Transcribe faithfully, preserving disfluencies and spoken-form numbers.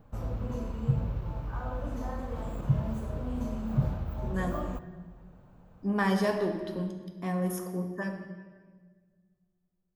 Não, mais de adulto. Ela escuta.